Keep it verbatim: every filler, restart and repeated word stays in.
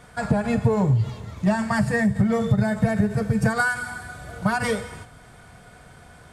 Dan ibu yang masih belum berada di tepi jalan, mari